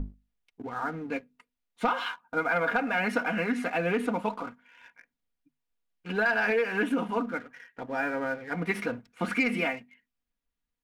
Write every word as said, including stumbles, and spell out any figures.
وعندك صح. انا انا بخمن، انا لسه انا لسه انا لسه بفكر. لا لا، انا لسه بفكر. طب انا يا عم تسلم، فاسكيز يعني.